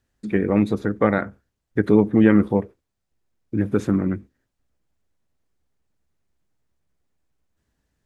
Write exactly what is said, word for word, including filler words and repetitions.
que vamos a hacer para que todo fluya mejor en esta semana.